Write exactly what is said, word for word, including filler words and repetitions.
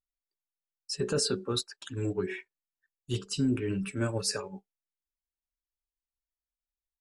C'est à ce poste qu'il mourut, victime d'une tumeur au cerveau.